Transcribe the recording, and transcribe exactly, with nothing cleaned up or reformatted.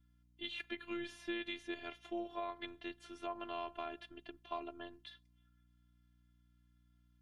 Ich begrüße diese hervorragende Zusammenarbeit mit dem Parlament.